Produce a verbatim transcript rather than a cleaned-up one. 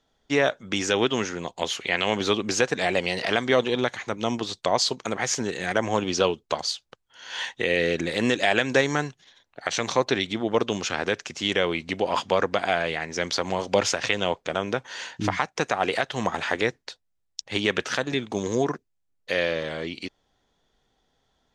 هي بيزودوا مش بينقصوا، يعني هم بيزودوا بالذات الاعلام. يعني الاعلام بيقعد يقول لك احنا بننبذ التعصب، انا بحس ان الاعلام هو اللي بيزود التعصب. آه، لان الاعلام دايما عشان خاطر يجيبوا برضو مشاهدات كتيرة ويجيبوا اخبار بقى، يعني زي ما بيسموها اخبار ساخنة والكلام ده. مم. فحتى تعليقاتهم على الحاجات هي بتخلي الجمهور آه،